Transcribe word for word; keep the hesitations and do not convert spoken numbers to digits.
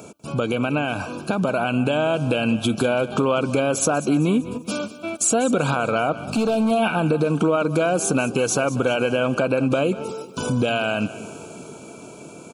Bagaimana kabar Anda dan juga keluarga saat ini? Saya berharap kiranya Anda dan keluarga senantiasa berada dalam keadaan baik dan